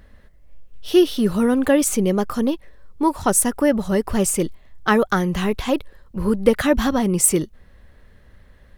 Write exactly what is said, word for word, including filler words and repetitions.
সেই শিহৰণকাৰী চিনেমাখনে মোক সঁচাকৈয়ে ভয় খুৱাইছিল আৰু আন্ধাৰ ঠাইত ভূত দেখাৰ ভাব আনিছিল।